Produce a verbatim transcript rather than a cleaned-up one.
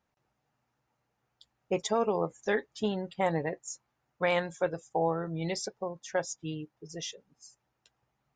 A total of thirteen candidates ran for the four municipal trustee positions.